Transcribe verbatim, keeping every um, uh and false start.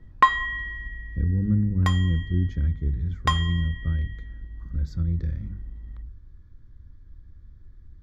A woman wearing a blue jacket is riding a bike on a sunny day.